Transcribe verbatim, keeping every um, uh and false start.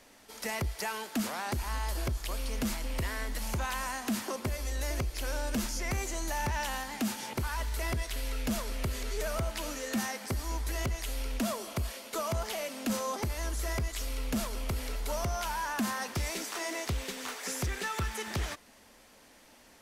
that don't ride, working at nine to five. Oh baby, let me come and change your life. Hot damn it, woo. Your booty like two planets. Woo. Go ahead and go ham sandwich. Woo. Whoa, I can't stand it, 'cause you know what to do.